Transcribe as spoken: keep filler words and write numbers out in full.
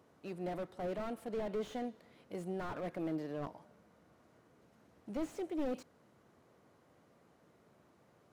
you've never played on for the audition is not recommended at all. This symphony